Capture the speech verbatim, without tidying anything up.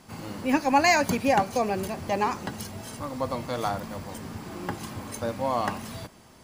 นี่เขาก็มาไล่เอาขี้เพี้ยต้มแล้วจะเนาะเขาก็ไม่ต้องใส่ลายนะครับผมใส่เพราะ